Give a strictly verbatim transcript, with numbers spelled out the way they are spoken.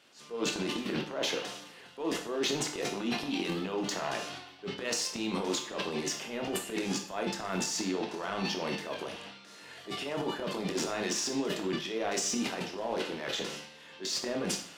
exposed to the heat and pressure. Both versions get leaky in no time. The best steam hose coupling is Campbell Fittings Viton Seal ground joint coupling. The Campbell coupling design is similar to a J I C hydraulic connection. The stem and